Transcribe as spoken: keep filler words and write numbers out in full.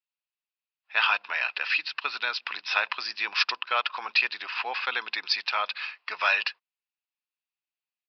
Herr Heidmeier, der Vizepräsident des Polizeipräsidiums Stuttgart kommentierte die Vorfälle mit dem Zitat Gewalt.